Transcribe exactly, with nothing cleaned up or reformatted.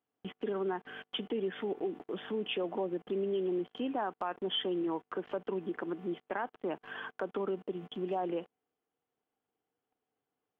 зарегистрировано четыре случая угрозы применения насилия по отношению к сотрудникам администрации, которые предъявляли